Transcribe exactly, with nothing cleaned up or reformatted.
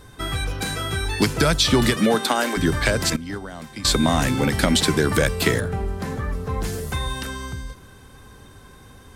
With Dutch, you'll get more time with your pets and year-round peace of mind when it comes to their vet care.